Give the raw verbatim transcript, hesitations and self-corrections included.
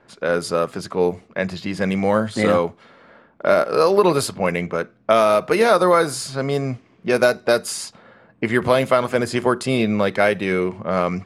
as uh, physical entities anymore. So yeah. uh, a little disappointing, but uh, but yeah, otherwise, I mean, yeah, that that's if you're playing Final Fantasy fourteen like I do, um,